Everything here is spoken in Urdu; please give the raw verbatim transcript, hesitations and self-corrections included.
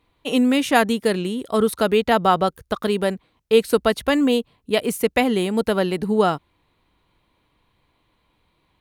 ان میں شادی کر لی اور اس کا بیٹا بابک تقریباً ایک سو پچپن میں یا اس سے پہلے متولد ہوا ۔